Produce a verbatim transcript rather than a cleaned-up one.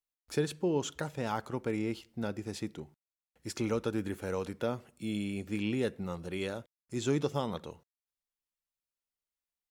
Ξέρεις πως κάθε άκρο περιέχει την αντίθεσή του. Η σκληρότητα την τρυφερότητα, η δειλία την ανδρεία, η ζωή το θάνατο.